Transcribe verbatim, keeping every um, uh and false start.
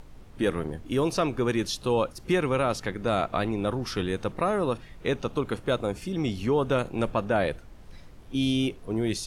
первыми. И он сам говорит, что первый раз, когда они нарушили это правило, это только в пятом фильме Йода нападает. И у него есть